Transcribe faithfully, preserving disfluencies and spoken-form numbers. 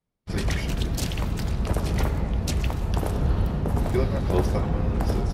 I feel like my close time was